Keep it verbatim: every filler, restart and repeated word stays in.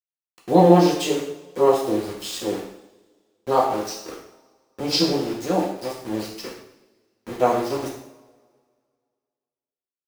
Вы можете просто из всего запросто, ничего не делать, просто можете там